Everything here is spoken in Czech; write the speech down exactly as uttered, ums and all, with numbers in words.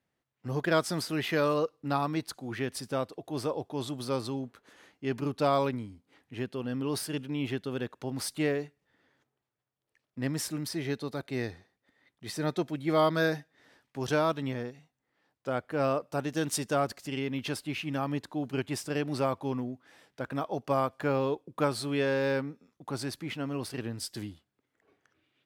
Mnohokrát jsem slyšel námitku, že citát oko za oko, zub za zub je brutální, že je to nemilosrdný, že to vede k pomstě. Nemyslím si, že to tak je. Když se na to podíváme pořádně, tak tady ten citát, který je nejčastější námitkou proti starému zákonu, tak naopak ukazuje, ukazuje spíš na milosrdenství.